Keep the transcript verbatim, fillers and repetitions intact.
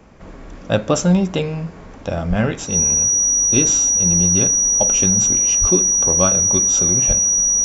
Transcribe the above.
I personally think there are merits in these intermediate options which could provide A good solution